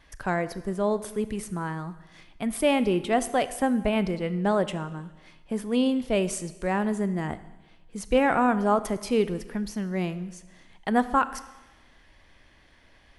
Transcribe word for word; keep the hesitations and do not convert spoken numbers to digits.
cards with his old sleepy smile, and Sandy, dressed like some bandit in melodrama, his lean face as brown as a nut, his bare arms all tattooed with crimson rings, and the fox